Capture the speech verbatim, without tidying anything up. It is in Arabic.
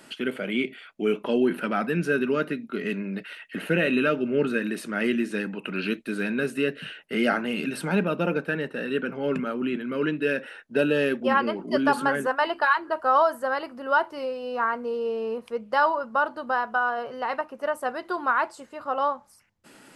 يشتري فريق ويقوي. فبعدين زي دلوقتي الج- ان الفرق اللي لها جمهور زي الاسماعيلي زي بتروجيت زي الناس ديت، يعني الاسماعيلي بقى درجه تانية تقريبا، هو المقاولين المقاولين ده ده له يعني جمهور، انت طب ما والاسماعيلي. الزمالك عندك اهو، الزمالك دلوقتي يعني في الدوري برضو بقى, بقى اللعيبه كتيره سابته وما عادش فيه خلاص.